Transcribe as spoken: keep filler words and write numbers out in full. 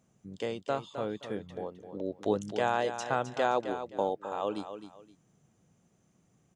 唔記得去屯門湖畔街參加緩步跑練